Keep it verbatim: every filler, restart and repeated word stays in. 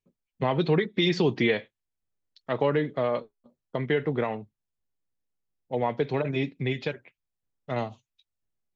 वहां पे थोड़ी पीस होती है अकॉर्डिंग कंपेयर टू ग्राउंड। और वहां पे थोड़ा ने, नेचर। हाँ